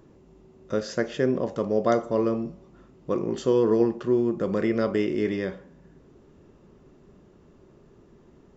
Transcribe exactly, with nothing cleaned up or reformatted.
A section of the Mobile Column will also roll through the Marina Bay area.